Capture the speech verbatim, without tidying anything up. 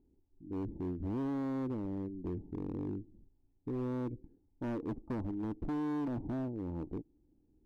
this is here and this is here, और इसको हमने थोड़ा सा यहाँ पे